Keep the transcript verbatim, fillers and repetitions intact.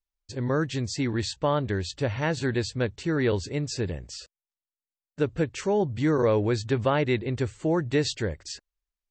emergency responders to hazardous materials incidents. The Patrol Bureau was divided into four districts: